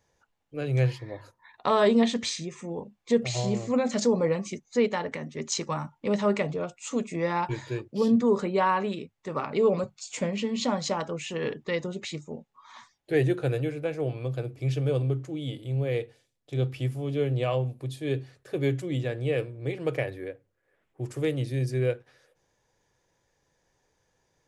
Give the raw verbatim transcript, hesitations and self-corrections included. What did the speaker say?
那应该是什么？呃，应该是皮肤，就皮哦，肤呢才是我们人体最大的感觉器官，因为它会感觉到触觉啊、对对是，温度和压力，对吧？因为我们全身上下都是，对，都是皮肤。对，就可能就是，但是我们可能平时没有那么注意，因为这个皮肤就是你要不去特别注意一下，你也没什么感觉，除非你去这个。